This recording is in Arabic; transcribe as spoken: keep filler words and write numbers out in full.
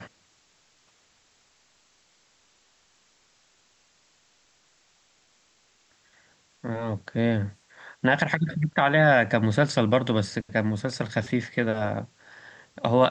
آه، اوكي. انا اخر حاجه اتفرجت عليها كان مسلسل برضو، بس كان مسلسل خفيف كده. هو